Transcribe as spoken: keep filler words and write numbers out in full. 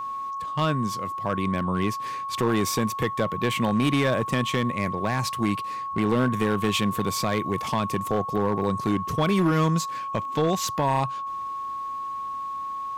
tons of party memories. Story has since picked up additional media attention, and last week we learned their vision for the site with Haunted Folklore will include twenty rooms, a full spa,